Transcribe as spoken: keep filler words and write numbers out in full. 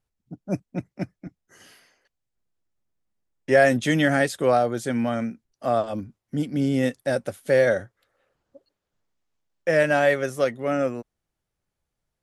Yeah, in junior high school, I was in one, um, Meet Me at the Fair. And I was like one of the